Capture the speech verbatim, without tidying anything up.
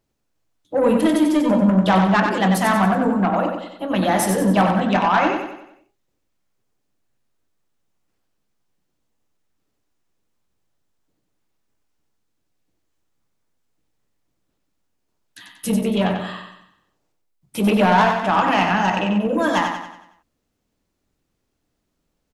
Ui, thế, thế, thế một mình chồng đánh thì làm sao mà nó nuôi nổi? Nếu mà giả sử thằng chồng nó giỏi. Thì bây giờ thì bây giờ rõ ràng là em muốn là